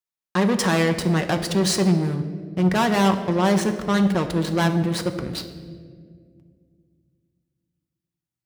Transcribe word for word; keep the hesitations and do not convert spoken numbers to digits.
I retired to my upstairs sitting room and got out Eliza Kleinfelter's lavender slippers.